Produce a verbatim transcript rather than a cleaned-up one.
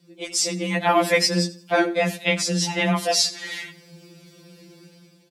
In Sydney at NoFX's O F X's head office.